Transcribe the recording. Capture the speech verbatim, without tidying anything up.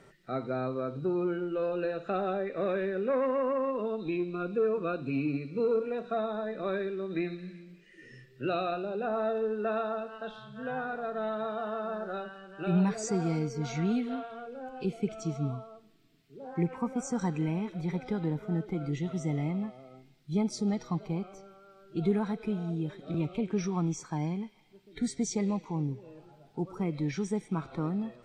הגב הגדול לא לחי אוי אלומים, הדור הדיבור לחי אוי אלומים. La la la la la la la. Une marseillaise juive, effectivement. Le professeur Adler, directeur de la Phonothèque de Jérusalem, vient de se mettre en quête et de leur accueillir il y a quelques jours en Israël, tout spécialement pour nous, auprès de Joseph Marton,